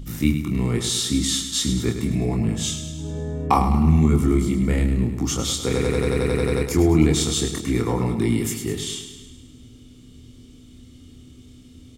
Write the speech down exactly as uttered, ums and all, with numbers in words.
δείπνο εσείς συνδετημόνες, αμνού ευλογημένου που σας στέλνε κι όλες σας εκπληρώνονται οι ευχές.